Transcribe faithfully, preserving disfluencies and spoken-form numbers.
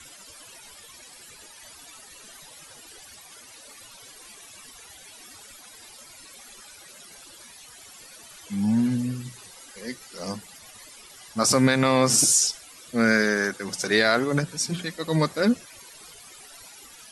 Mm, perfecto. Más o menos, eh, ¿te gustaría algo en específico como tal?